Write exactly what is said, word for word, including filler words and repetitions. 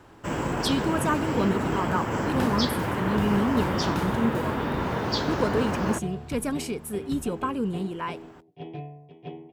据多家英国媒体报道，威廉王子可能于明年访问中国。如果得以成行，这将是自一九八六年以来